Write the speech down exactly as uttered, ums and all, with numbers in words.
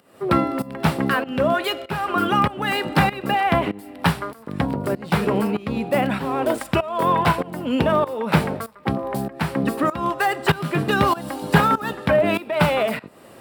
I know you come a long way, baby, but you don't need that heart of stone, no. You prove that you can do it, do it, baby.